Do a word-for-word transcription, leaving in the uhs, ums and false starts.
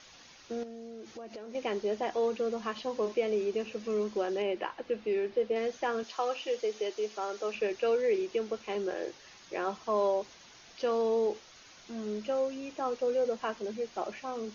嗯，我整体感觉在欧洲的话，生活便利一定是不如国内的。就比如这边像超市这些地方，都是周日一定不开门，然后周，嗯，周一到周六的话，可能是早上